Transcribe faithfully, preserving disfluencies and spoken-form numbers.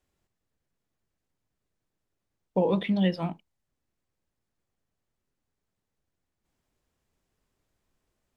Pour aucune raison.